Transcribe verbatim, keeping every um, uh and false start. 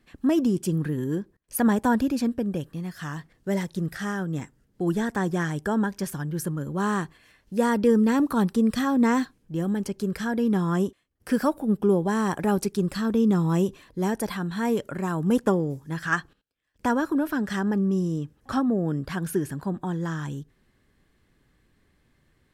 ไม่ดีจริงหรือสมัยตอนที่ดิฉันเป็นเด็กเนี่ยนะคะเวลากินข้าวเนี่ยปู่ย่าตายายก็มักจะสอนอยู่เสมอว่าอย่าดื่มน้ำก่อนกินข้าวนะเดี๋ยวมันจะกินข้าวได้น้อยคือเขาคงกลัวว่าเราจะกินข้าวได้น้อยแล้วจะทำให้เราไม่โตนะคะแต่ว่าคุณผู้ฟังคะมันมีข้อมูลทางสื่อสังคมออนไลน์